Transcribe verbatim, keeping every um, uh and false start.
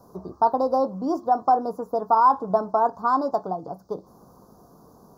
पकड़े गए बीस डंपर में से सिर्फ आठ डंपर थाने तक लाई जा सके।